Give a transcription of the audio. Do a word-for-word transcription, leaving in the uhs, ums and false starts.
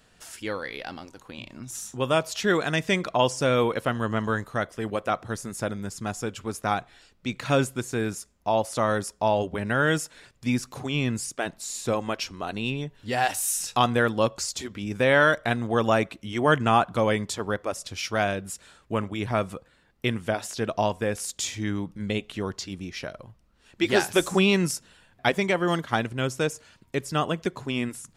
fury among the queens. Well, that's true. And I think also, if I'm remembering correctly, what that person said in this message was that because this is all stars, all winners, these queens spent so much money yes on their looks to be there, and we're like, you are not going to rip us to shreds when we have invested all this to make your T V show. Because yes. the queens, I think everyone kind of knows this, it's not like the queens